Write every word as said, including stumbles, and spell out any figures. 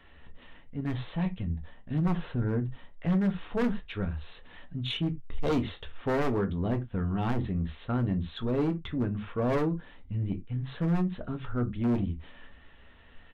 in a second, and a third, and a fourth dress, and she paced forward like the rising sun, and swayed to and fro in the insolence of her beauty.